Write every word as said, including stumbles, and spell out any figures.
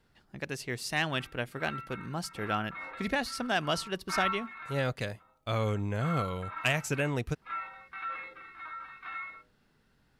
I got this here sandwich, but I've forgotten to put mustard on it. Could you pass me some of that mustard that's beside you? Yeah, okay. Oh no. I accidentally put...